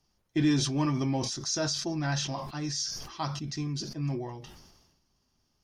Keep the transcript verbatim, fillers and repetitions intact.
It is one of the most successful national ice hockey teams in the world.